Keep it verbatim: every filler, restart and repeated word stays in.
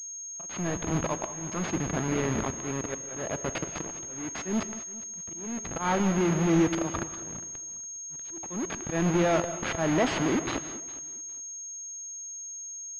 Fastnet und auf allen sonstigen Kanälen, auf denen wir bei der Aperture unterwegs sind, den tragen wir hier jetzt auch nach. In Zukunft werden wir verlässlich